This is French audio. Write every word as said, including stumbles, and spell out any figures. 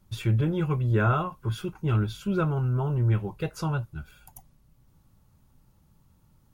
Monsieur Denys Robiliard, pour soutenir le sous-amendement numéro quatre cent vingt-neuf.